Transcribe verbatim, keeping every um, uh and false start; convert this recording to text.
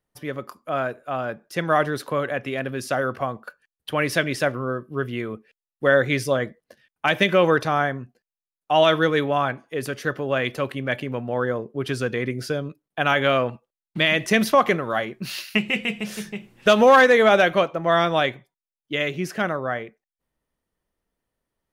We have a uh, uh, Tim Rogers quote at the end of his Cyberpunk twenty seventy-seven re- review, where he's like, "I think over time, all I really want is a triple A Tokimeki Memorial, which is a dating sim." And I go, "Man, Tim's fucking right." The more I think about that quote, the more I'm like, "Yeah, he's kind of right."